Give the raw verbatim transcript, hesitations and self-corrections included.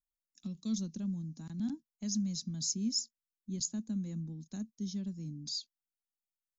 El cos de tramuntana és més massís i està també envoltat de jardins.